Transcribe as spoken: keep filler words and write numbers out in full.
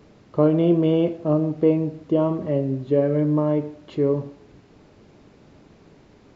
Corrinne May Ang Peng Tiam and Jeremiah Choy